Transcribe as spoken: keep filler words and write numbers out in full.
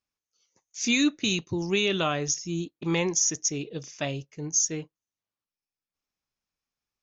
Few people realize the immensity of vacancy.